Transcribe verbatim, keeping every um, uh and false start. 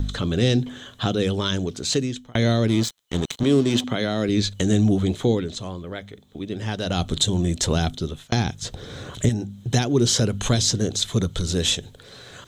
coming in, how they align with the city's priorities and the community's priorities, and then moving forward, it's all on the record. We didn't have that opportunity till after the fact. And that would have set a precedence for the position.